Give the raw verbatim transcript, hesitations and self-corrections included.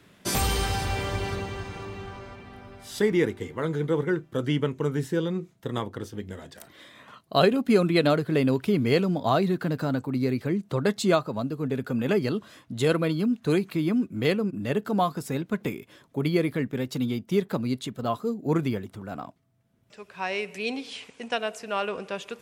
செய்தி அறிக்கை வழங்குகின்றவர்கள் பிரதீபன் புனதிசீலன், திருநாவுக்கரசு விக்னராஜா. ஐரோப்பிய ஒன்றிய நாடுகளை நோக்கி மேலும் ஆயிரக்கணக்கான குடியேறிகள் தொடர்ச்சியாக வந்து கொண்டிருக்கும் நிலையில் ஜெர்மனியும் துருக்கியும் மேலும் நெருக்கமாக செயல்பட்டு குடியேறிகள் பிரச்சினையை தீர்க்க முயற்சிப்பதாக உறுதியளித்துள்ளன.